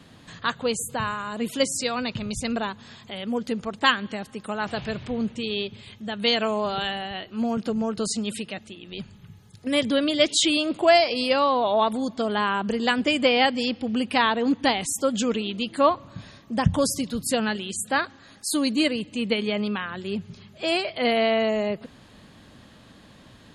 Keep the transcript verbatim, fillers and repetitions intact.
a questa riflessione che mi sembra eh, molto importante, articolata per punti davvero eh, molto molto significativi. Nel duemilacinque io ho avuto la brillante idea di pubblicare un testo giuridico da costituzionalista sui diritti degli animali e eh,